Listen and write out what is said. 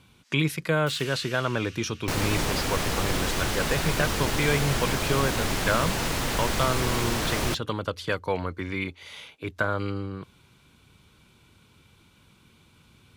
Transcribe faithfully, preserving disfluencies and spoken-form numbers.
Κλήθηκα σιγά σιγά να μελετήσω τους μύθους που αρχιτεκτονίζουν στην αρχαία τέχνη, κάτι το οποίο έγινε πολύ πιο εντατικά όταν ξεκίνησα το μεταπτυχιακό μου, επειδή ήταν